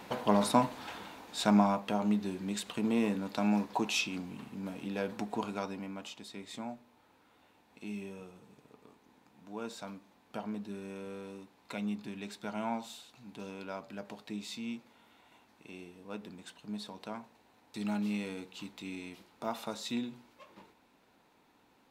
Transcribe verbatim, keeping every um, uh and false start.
Pour l'instant, ça m'a permis de m'exprimer, notamment le coach, il, il, a, il a beaucoup regardé mes matchs de sélection. Et euh, ouais, ça me permet de gagner de l'expérience, de la, la porter ici et ouais, de m'exprimer sur le terrain. C'était une année qui n'était pas facile.